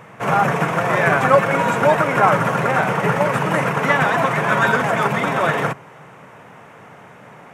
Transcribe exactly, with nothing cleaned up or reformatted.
Yeah. Do you not think it's wobbly though? Yeah. It was, wasn't it? Yeah, I thought, am I losing on me?